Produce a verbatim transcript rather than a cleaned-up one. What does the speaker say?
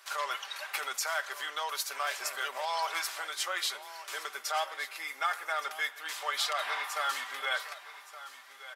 Cullen can attack. If you notice tonight, it's been all his penetration. Him at the top of the key, knocking down the big three-point shot. Anytime you do that,